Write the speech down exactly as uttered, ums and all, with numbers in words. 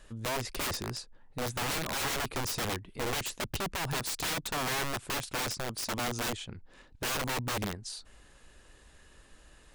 of these cases is the one already considered, in which the people have still to learn the first lesson of civilization, that of obedience.